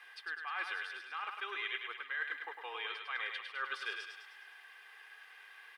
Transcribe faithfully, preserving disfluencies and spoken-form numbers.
Advisors is not affiliated with American Portfolios Financial Services.